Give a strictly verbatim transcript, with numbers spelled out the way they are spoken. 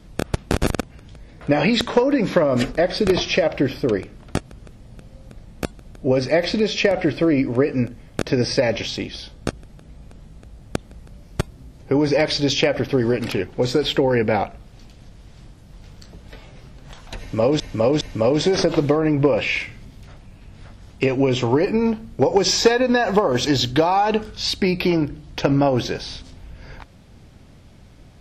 Now he's quoting from Exodus chapter three. Was Exodus chapter three written to the Sadducees? Who was Exodus chapter three written to? What's that story about? Moses, Moses, Moses at the burning bush. It was written, what was said in that verse is God speaking to Moses.